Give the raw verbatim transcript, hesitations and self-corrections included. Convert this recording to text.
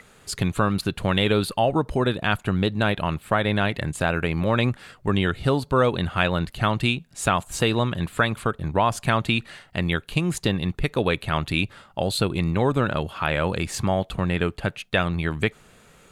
This confirms the tornadoes, all reported after midnight on Friday night and Saturday morning, were near Hillsborough in Highland County, South Salem and Frankfort in Ross County, and near Kingston in Pickaway County. Also in northern Ohio, a small tornado touched down near Victor.